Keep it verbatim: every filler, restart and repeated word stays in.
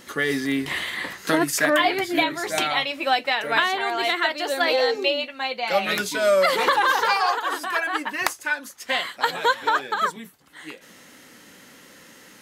crazy. thirty That's seconds. I've never seen anything like that in my I don't think I have that just like man. made my day. Come to the show. Come to the show. This is gonna be this times ten. Because we, yeah.